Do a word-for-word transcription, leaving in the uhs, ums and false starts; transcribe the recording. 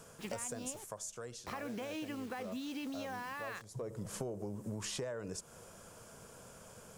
a sense of frustration. 바로 내 이름과 네 이름이야. Like we've spoken before, we'll, we'll share in this.